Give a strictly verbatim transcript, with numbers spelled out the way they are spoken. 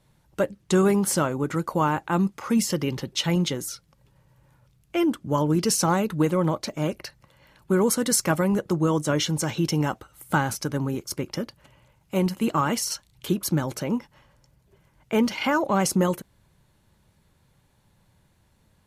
but doing so would require unprecedented changes. And while we decide whether or not to act, we're also discovering that the world's oceans are heating up faster than we expected, and the ice keeps melting. And how ice melts